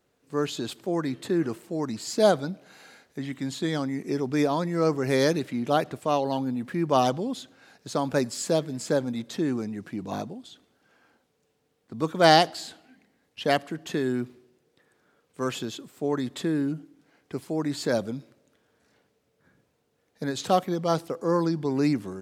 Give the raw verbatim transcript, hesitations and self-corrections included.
verses forty-two to forty-seven. As you can see, on your, it'll be on your overhead if you'd like to follow along in your pew Bibles. It's on page seven seventy-two in your pew Bibles. The book of Acts, chapter two, verses forty-two to forty-seven. And it's talking about the early believers.